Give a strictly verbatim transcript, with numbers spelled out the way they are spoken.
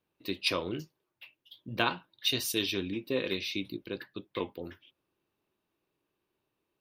čoln? Da, če se želite rešiti pred potopom.